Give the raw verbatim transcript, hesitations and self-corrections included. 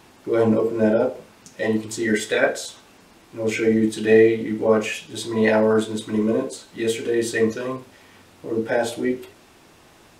Go ahead and open that up, and you can see your stats. And it'll show you today you watched this many hours and this many minutes. Yesterday, same thing. Over the past week,